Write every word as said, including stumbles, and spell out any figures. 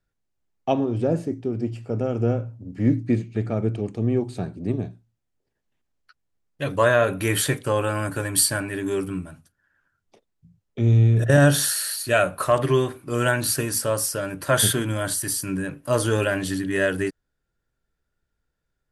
Ama özel sektördeki kadar da büyük bir rekabet ortamı yok sanki, değil mi? Ya bayağı gevşek davranan akademisyenleri gördüm ben. Ee, Eğer ya kadro öğrenci sayısı azsa hani Taşra Üniversitesi'nde az öğrencili bir yerde